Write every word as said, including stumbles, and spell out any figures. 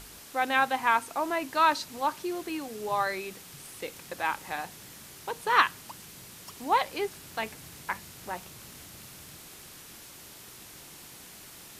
run out of the house. Oh my gosh, Lockie will be worried sick about her. What's that? What is, like, uh, like...